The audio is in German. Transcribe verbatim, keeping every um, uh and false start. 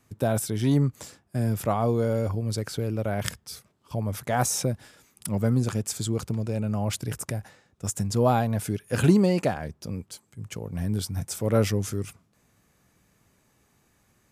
Das Regime, äh, Frauen, homosexuelle Rechte, kann man vergessen. Aber wenn man sich jetzt versucht, einen modernen Anstrich zu geben, dass dann so einer für ein bisschen mehr Geld, und beim Jordan Henderson hat es vorher schon für